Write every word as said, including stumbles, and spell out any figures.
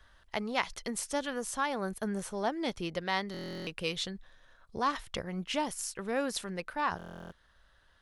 And yet, instead of the silence and the solemnity demanded on the occasion, laughter and jests arose from the crowd.